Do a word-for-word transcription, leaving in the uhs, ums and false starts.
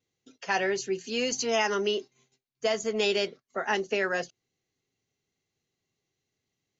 cutters refuse to handle meat designated for unfair roast.